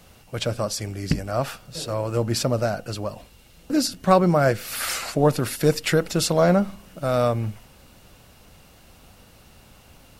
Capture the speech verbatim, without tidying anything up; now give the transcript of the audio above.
which I thought seemed easy enough. So there'll be some of that as well. This is probably my fourth or fifth trip to Salina. Um,